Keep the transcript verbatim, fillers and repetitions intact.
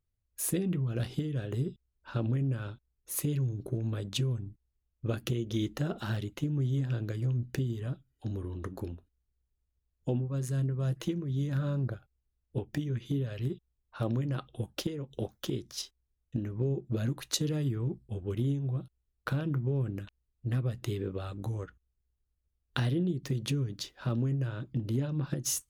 Sendwaraherare hamwe na Serunkuuma John bakeegaita ahari tiimu y'eihanga y'omupiira omurundi gumwe. Omu bazaani ba tiimu y'eihanga, Opiyo Hirare hamwe na Okello Oketch nibo barikukirayo oburingwa kandi boona n'abateebi ba goora. Arinitwe George hamwe na Ndyama